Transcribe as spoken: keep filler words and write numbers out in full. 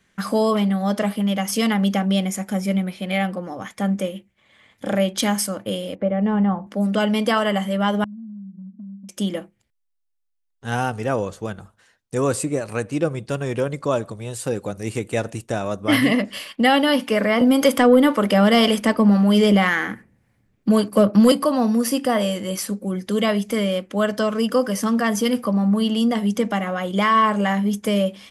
joven o otra generación, a mí también esas canciones me generan como bastante rechazo, eh, pero no, no, puntualmente ahora las de Bad Bunny estilo. Ah, mirá vos, bueno. Debo decir que retiro mi tono irónico al comienzo de cuando dije qué artista Bad Bunny. No, no, es que realmente está bueno porque ahora él está como muy de la, muy, co- muy como música de, de su cultura, viste, de Puerto Rico, que son canciones como muy lindas, viste, para bailarlas, viste.